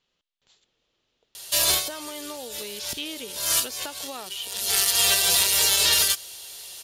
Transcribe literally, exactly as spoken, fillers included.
самые новые серии простоквашино.